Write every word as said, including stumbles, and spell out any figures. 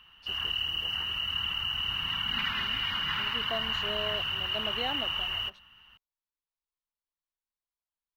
Mówi pan, że namawiano pana